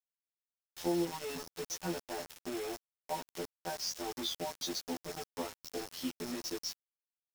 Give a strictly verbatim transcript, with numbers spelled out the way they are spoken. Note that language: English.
Following the telegraph wheel, Otford Bastow was wanted for the front and he committed.